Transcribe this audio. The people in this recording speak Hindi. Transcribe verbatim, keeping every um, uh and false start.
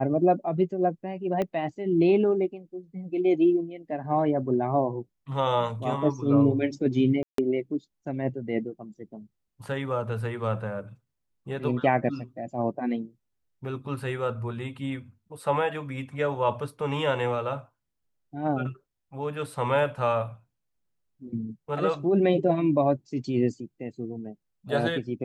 और मतलब अभी तो लगता है कि भाई पैसे ले लो लेकिन कुछ दिन के लिए रीयूनियन कराओ या बुलाओ, हाँ, क्यों ना वापस उन बुलाओ। मोमेंट्स को जीने के लिए कुछ समय तो दे दो कम से कम। सही बात है, सही बात है यार। ये तो लेकिन क्या कर बिल्कुल, सकते हैं, ऐसा होता नहीं है। बिल्कुल सही बात बोली कि वो समय जो बीत गया वो वापस तो नहीं आने वाला। पर हाँ। वो जो समय था, हम्म। अरे मतलब, स्कूल में ही तो हम बहुत सी चीजें सीखते हैं शुरू में, अ, जैसे किसी पे